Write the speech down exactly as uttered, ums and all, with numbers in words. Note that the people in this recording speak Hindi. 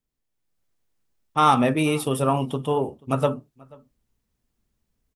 हाँ मैं भी यही सोच रहा हूँ तो तो मतलब